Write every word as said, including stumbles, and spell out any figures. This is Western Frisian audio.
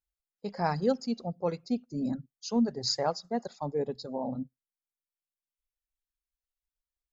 Ik ha hieltyd oan polityk dien, sûnder der sels better fan wurde te wollen.